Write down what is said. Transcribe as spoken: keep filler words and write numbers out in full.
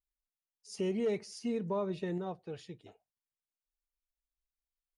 Seriyek sîr bavêje nav tirşikê